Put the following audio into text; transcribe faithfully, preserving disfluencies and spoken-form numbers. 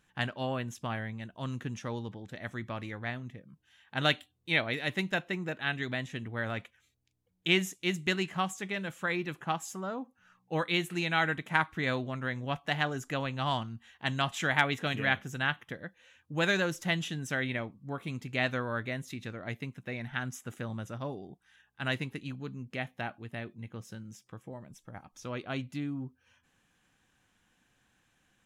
and awe-inspiring and uncontrollable to everybody around him. And like, you know, I, I think that thing that Andrew mentioned where like, is is Billy Costigan afraid of Costello? Or is Leonardo DiCaprio wondering what the hell is going on and not sure how he's going to yeah. react as an actor? Whether those tensions are, you know, working together or against each other, I think that they enhance the film as a whole. And I think that you wouldn't get that without Nicholson's performance, perhaps. So I, I do...